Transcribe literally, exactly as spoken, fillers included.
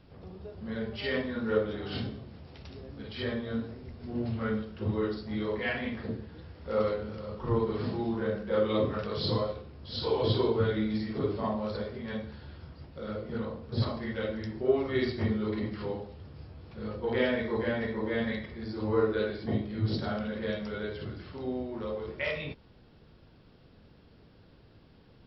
made a genuine revolution, a genuine movement towards the organic uh, growth of food and development of soil. So, so very easy for the farmers, I think, and uh, you know, something that we've always been looking for. Uh, organic, organic, organic is the word that is being used time and again, whether it's with food or with any